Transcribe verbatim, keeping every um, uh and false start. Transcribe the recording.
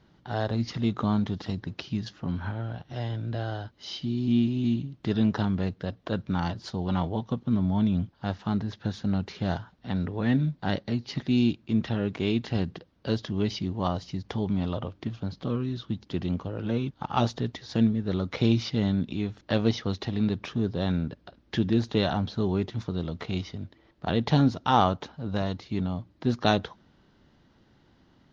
I'd actually gone to take the keys from her, and uh, she didn't come back that, that night. So when I woke up in the morning, I found this person not here. And when I actually interrogated as to where she was, she told me a lot of different stories which didn't correlate. I asked her to send me the location if ever she was telling the truth, and to this day I'm still waiting for the location. But it turns out that, you know, this guy told